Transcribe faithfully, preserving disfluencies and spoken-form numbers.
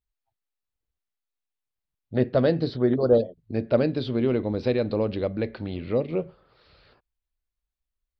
Nettamente superiore, nettamente superiore come serie antologica a Black Mirror.